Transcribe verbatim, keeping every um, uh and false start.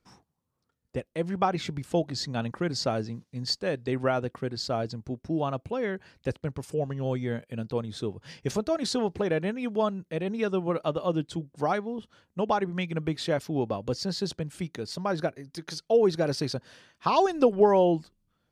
that everybody should be focusing on and criticizing. Instead, they rather criticize and poo-poo on a player that's been performing all year in Antonio Silva. If Antonio Silva played at any one, at any other of the other two rivals, nobody be making a big shafu about. But since it's Benfica, somebody's got, because always got to say something. How in the world